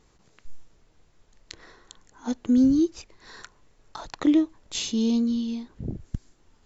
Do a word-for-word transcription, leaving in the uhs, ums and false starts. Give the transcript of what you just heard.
отменить отключение